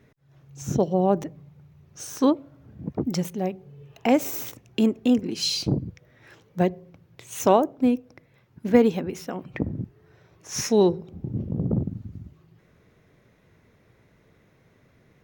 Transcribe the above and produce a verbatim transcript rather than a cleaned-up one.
Sod. S, just like S in English. But Sod make very heavy sound. So.